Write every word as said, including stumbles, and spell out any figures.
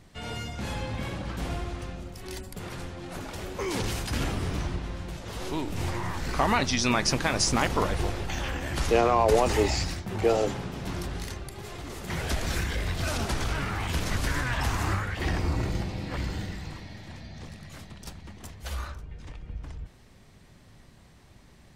Ooh. Carmine's using like some kind of sniper rifle. Yeah, no, I want his gun.